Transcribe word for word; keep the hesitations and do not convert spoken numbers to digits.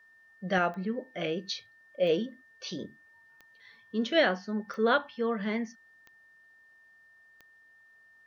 W H A T. Ինչու է ասում clap your hands